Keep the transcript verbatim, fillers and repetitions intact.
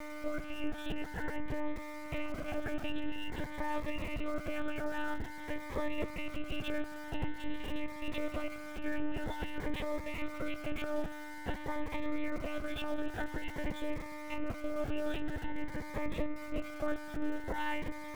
Everything is corrected, and everything you need to navigate your family around. There's plenty of safety features, and easy features like steering wheel volume control and cruise control. The front and rear beverage holders are pre-fitted, and the four-wheel independent suspension makes for a smooth ride.